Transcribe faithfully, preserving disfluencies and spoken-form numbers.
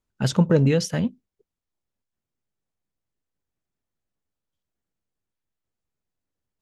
¿Has comprendido hasta ahí?